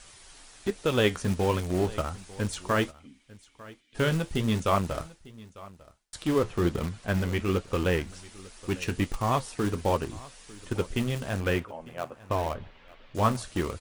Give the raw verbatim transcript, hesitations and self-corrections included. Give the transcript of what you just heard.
Dip the legs in boiling water, then scrape. Turn the pinions under. Skewer through them and the middle of the legs, which should be passed through the body, to the pinion and leg on the other side. One skewer